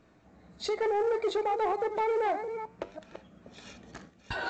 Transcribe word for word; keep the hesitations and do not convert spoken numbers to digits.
সেখানে অন্য কিছু বাধা হতে পারে না।